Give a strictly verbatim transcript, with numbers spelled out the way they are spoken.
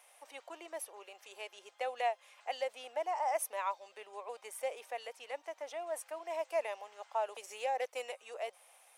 في كل مسؤول في هذه الدولة الذي ملأ أسماعهم بالوعود الزائفة التي لم تتجاوز كونها كلام يقال في زيارة يؤدي